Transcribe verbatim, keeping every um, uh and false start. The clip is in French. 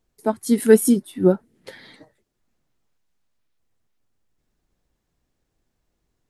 sportif aussi, tu vois.